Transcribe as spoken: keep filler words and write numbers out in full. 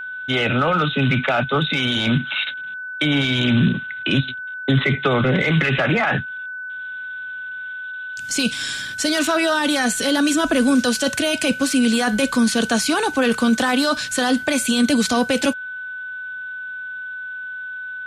gobierno, los sindicatos y, y, y el sector empresarial. Sí. Señor Fabio Arias, eh, la misma pregunta. ¿Usted cree que hay posibilidad de concertación o por el contrario será el presidente Gustavo Petro